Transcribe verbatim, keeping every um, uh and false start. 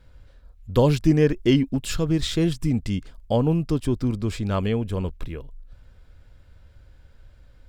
দশ দিনের এই উৎসবের শেষ দিনটি অনন্ত চতুর্দশী নামেও জনপ্রিয়।